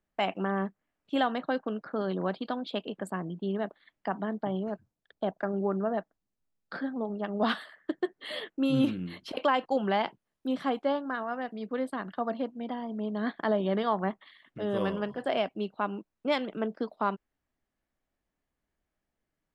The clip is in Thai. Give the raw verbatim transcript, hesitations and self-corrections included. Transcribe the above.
แปลกมาที่เราไม่ค่อยคุ้นเคยหรือว่าที่ต้องเช็คเอกสารดีๆแบบกลับบ้านไปแบบแอบกังวลว่าแบบเครื่องลงยังวะมีอืมเช็คไลน์กลุ่มและมีใครแจ้งมาว่าแบบมีผู้โดยสารเข้าประเทศไม่ได้ไหมนะอะไรอย่างเงี้ยนึกออกไหมเออมันก็มันมันก็จะแอบมีความเนี่ยมันคือความ